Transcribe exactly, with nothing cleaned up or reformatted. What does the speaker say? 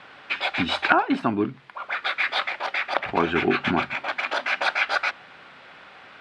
Ah, Istanbul. trois zéro. Ouais.